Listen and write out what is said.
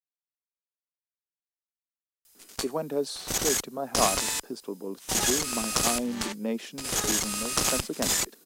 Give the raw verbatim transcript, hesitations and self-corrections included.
It went as straight to my heart as pistol bullets could do, my high indignation leaving no defense against it.